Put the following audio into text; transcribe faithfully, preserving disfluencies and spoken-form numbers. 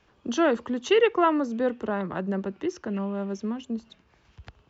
джой включи рекламу сберпрайм одна подписка новая возможность